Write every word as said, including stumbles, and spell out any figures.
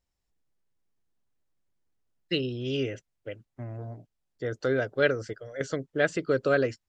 Sí, es, bueno, mm, yo estoy de acuerdo, sí, como es un clásico de toda la historia.